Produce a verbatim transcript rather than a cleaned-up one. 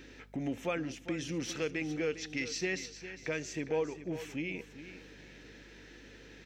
com ho fan los països rebenguts que s'és quan se vol ofrir